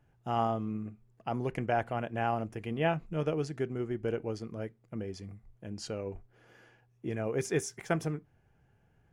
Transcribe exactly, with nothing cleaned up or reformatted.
Um, I'm looking back on it now and I'm thinking, yeah, no, that was a good movie, but it wasn't like amazing. And so, you know, it's, it's sometimes